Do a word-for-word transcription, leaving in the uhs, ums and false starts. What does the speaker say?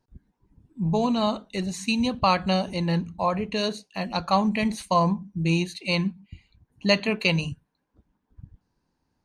Bonner is a senior partner in an auditors and accountants firm based in Letterkenny.